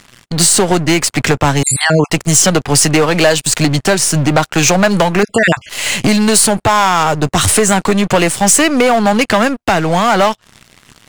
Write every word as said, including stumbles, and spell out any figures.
de se rôder, explique le Parisien, aux techniciens de procéder au réglage, puisque les Beatles se débarquent le jour même d'Angleterre. Ils ne sont pas de parfaits inconnus pour les Français, mais on n'en est quand même pas loin. Alors,